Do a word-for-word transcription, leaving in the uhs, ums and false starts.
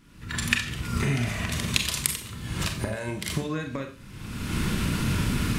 and pull it, but